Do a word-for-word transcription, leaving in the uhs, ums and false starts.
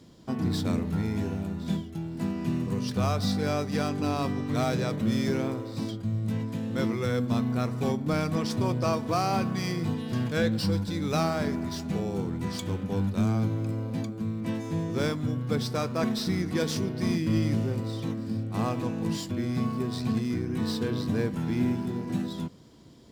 της αρμύρας, μπροστά σε αδιανά μπουκάλια μπύρας, με βλέμμα καρφωμένο στο ταβάνι, έξω κυλάει της πόλης το ποτάμι. Δε μου πες τα ταξίδια σου τι είδες, αν όπως πήγες γύρισες δεν πήγες.